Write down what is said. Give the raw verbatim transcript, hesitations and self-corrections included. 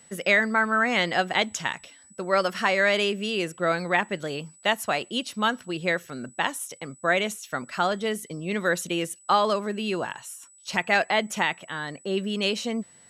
This is Erin Marmoran of EdTech. The world of higher ed A V is growing rapidly. That's why each month we hear from the best and brightest from colleges and universities all over the U S. Check out EdTech on A V Nation